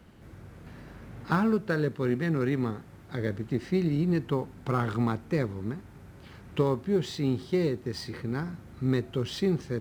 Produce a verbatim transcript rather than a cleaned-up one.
Άλλο ταλαιπωρημένο ρήμα, αγαπητοί φίλοι, είναι το πραγματεύομαι, το οποίο συγχέεται συχνά με το σύνθετο